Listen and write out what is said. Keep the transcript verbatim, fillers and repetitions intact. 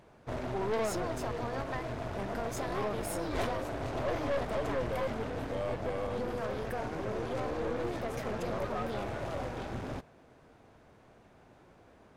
希望小朋友们能够像爱丽丝一样快乐地长大，拥有一个无忧无虑的纯真童年。